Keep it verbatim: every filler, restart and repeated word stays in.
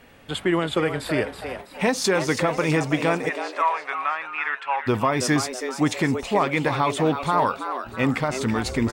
The speed win so they can see it. Hess says the company has begun installing the nine meter tall devices which can plug into household power, and customers can